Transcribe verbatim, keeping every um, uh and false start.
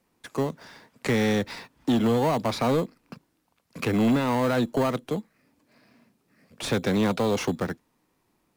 que y luego ha pasado que en una hora y cuarto se tenía todo súper